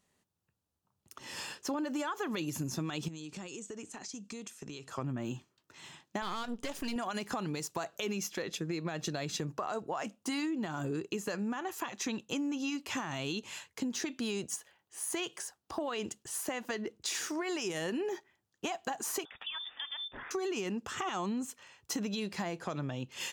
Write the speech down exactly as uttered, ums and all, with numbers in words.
So one of the other reasons for making the U K is that it's actually good for the economy. Now, I'm definitely not an economist by any stretch of the imagination, but what I do know is that manufacturing in the U K contributes six point seven trillion, yep, that's six trillion pounds to the U K economy.